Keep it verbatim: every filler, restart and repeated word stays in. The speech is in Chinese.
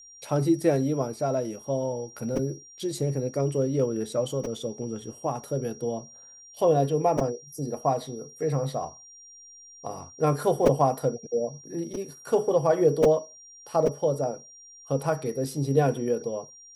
长期这样以往下来以后，可能之前可能刚做业务有销售的时候，工作就话特别多，后来就慢慢自己的话是非常少啊，让客户的话特别多，一客户的话越多，他的破绽和他给的信息量就越多。